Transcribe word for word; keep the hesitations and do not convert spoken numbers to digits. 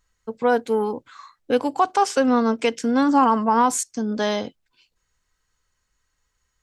그래도 외국 같았으면은 꽤 듣는 사람 많았을 텐데,